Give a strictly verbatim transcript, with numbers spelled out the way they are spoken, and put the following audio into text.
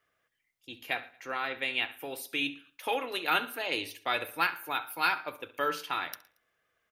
He kept driving at full speed, totally unfazed by the flap, flap, flap of the burst tire.